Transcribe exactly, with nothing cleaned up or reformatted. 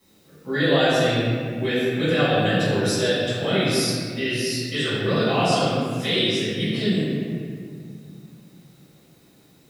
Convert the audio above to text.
realizing with with Elementors that twenties is is a really awesome phase that you can